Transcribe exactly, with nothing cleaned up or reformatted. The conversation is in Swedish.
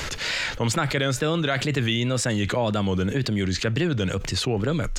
De snackade en stund, drack lite vin och sen gick Adam och den utomjordiska bruden upp till sovrummet.